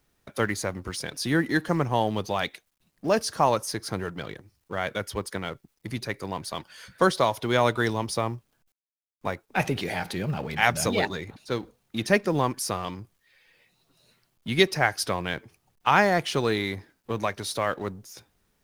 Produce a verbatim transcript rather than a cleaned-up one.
thirty-seven percent. So you're, you're coming home with like, let's call it six hundred million, right? That's what's going to, if you take the lump sum. First off, do we all agree lump sum? Like, I think you have to. I'm not waiting. Absolutely. Yeah. So you take the lump sum, you get taxed on it. I actually would like to start with